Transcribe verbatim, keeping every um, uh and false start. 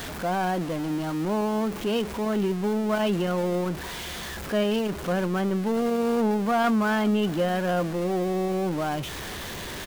kad mokė kol buvo jaun, kaip per man buvo, man gera buvo.